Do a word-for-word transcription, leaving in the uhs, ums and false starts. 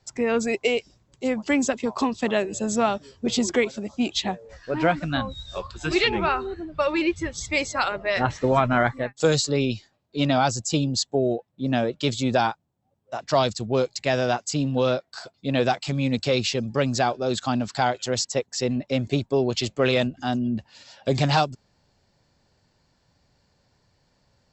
skills. It, it it brings up your confidence as well, which is great for the future. What do you reckon then? Oh, we did well, but we need to space out a bit. That's the one, I reckon. Firstly, you know, as a team sport, you know, it gives you that that drive to work together, that teamwork, you know, that communication brings out those kind of characteristics in, in people, which is brilliant and, and can help